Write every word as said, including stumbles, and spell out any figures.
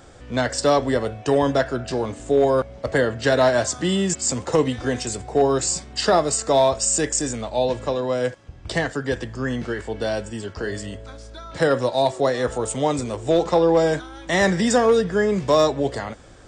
Next up, we have a Doernbecher Jordan four, a pair of Jedi S Bs, some Kobe Grinches of course, Travis Scott sixes in the olive colorway. Can't forget the green Grateful Deads, these are crazy. Pair of the off-white Air Force Ones in the Volt colorway. And these aren't really green, but we'll count it.